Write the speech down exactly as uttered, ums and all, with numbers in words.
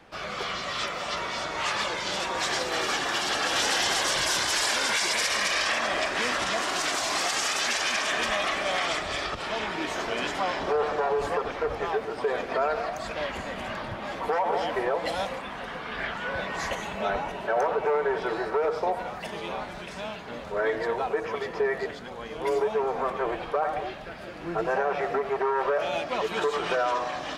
At the same time, quarter scale. Right. Now what they're doing is a reversal, where you literally take it, roll it over onto its back, and then as you bring it over, it comes down